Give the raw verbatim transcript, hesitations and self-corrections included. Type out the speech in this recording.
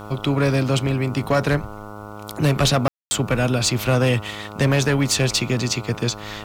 Octubre del dos mil vint-i-quatre, l'any passat va superar la xifra de, de més de vuit-cents xiquets i xiquetes